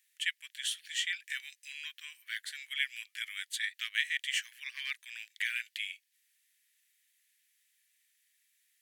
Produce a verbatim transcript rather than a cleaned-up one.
সবচেয়ে প্রতিশ্রুতিশীল এবং উন্নত ভ্যাকসিনগুলির মধ্যে রয়েছে, তবে এটি সফল হওয়ার কোনো গ্যারান্টি